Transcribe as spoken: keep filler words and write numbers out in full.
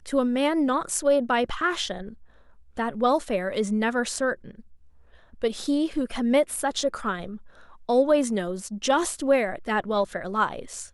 To a man not swayed by passion, that welfare is never certain. But he who commits such a crime always knows just where that welfare lies.